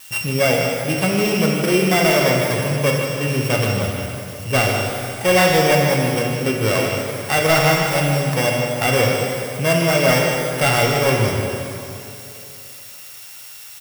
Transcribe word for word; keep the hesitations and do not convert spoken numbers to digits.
स्निआव बिथांनि मोनब्रै मालायालम सावथुनफोर रिलिज जादोंमोन, जाय कलाभवनमनिजों लोगोआव आब्राहाम एन लिंकन आरो नन्मायाव गाहाय रलमोन।